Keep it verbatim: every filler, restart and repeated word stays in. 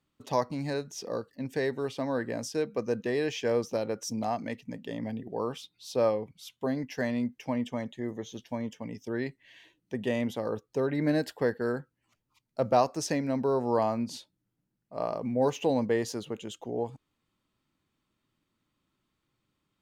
talking heads are in favor, some are against it, but the data shows that it's not making the game any worse. So spring training twenty twenty-two versus twenty twenty-three, the games are thirty minutes quicker, about the same number of runs, uh, more stolen bases, which is cool.